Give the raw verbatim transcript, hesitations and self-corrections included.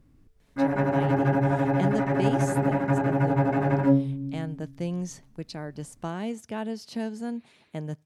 and the base things of good God. And the things which are despised God has chosen, and the